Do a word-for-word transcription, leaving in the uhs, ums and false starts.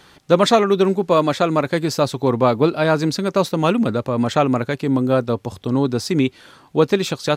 د مشال لودرونکو په مشال مرکه کې ساسو کوربا ګل اعظم څنګه تاسو ته معلومه ده په مشال مرکه کې منګه د پښتنو د سیمې وتلی شخصیت